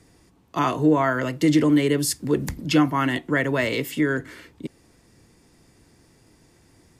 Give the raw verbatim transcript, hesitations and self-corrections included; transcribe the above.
uh, who are like digital natives would jump on it right away. If you're